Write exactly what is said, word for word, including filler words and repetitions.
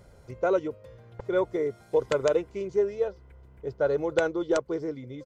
Yo creo que por tardar en quince días estaremos dando ya pues el inicio